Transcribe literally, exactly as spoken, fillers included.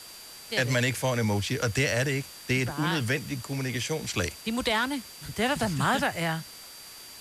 at man ikke får en emoji, og det er det ikke. Det er et bare unødvendigt kommunikationslag. Det er moderne. Det er der da meget, der er.